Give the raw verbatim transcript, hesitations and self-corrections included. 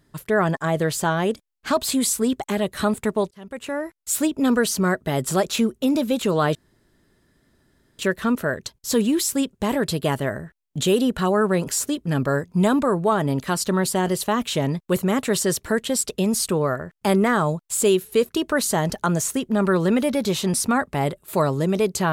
softer on either side, helps you sleep at a comfortable temperature. Sleep Number smart beds let you individualize your comfort, so you sleep better together. J D Power ranks Sleep Number number one in customer satisfaction with mattresses purchased in-store. And now, save fifty percent on the Sleep Number Limited Edition smart bed for a limited time.